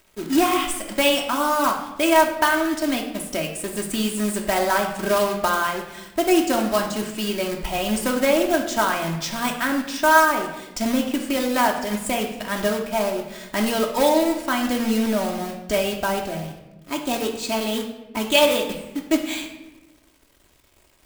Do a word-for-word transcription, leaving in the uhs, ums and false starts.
Yes, they are. They are bound to make mistakes as the seasons of their life roll by, but they don't want you feeling pain, so they will try and try and try to make you feel loved and safe and okay, and you'll all find a new normal day by day. I get it, Shelley. I get it.